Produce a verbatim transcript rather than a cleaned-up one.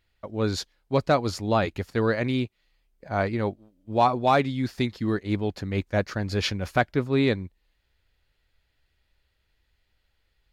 was what that was like. If there were any, uh, you know, why why do you think you were able to make that transition effectively? And